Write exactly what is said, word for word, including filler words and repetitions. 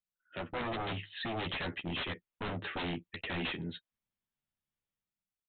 Have won the Senior Championship on three occasions.